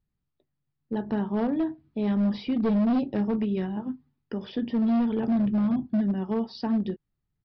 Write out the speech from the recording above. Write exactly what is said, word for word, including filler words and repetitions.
La parole est à Monsieur Denys Robiliard, pour soutenir l'amendement numéro cent deux.